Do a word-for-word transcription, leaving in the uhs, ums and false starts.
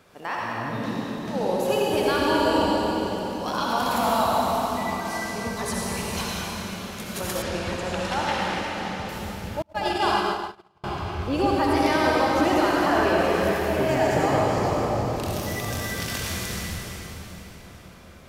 하나, 또 생대나무 와 먼저 이거 가지면 되겠다. 먼저 이렇게 가져가서 오빠 이거 이거 가지면 오빠 불에도 안 타요. 그래서